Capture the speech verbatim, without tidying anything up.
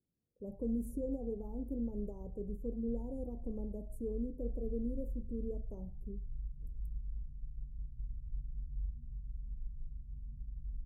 La Commissione aveva anche il mandato di formulare raccomandazioni per prevenire futuri attacchi.